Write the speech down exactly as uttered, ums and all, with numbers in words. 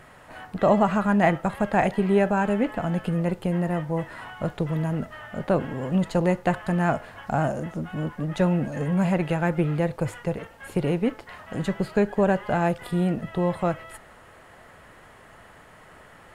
То ол хагана элбак фата ателье бары бит, аны кинилер кеннере бу тугунан то нучалет таккана жон нохергага биллер көстөр сиребит. Жокускай корат кийин тоохо